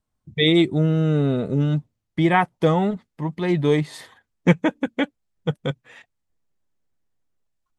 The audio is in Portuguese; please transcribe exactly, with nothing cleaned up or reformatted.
Comprei um, um Piratão pro Play dois.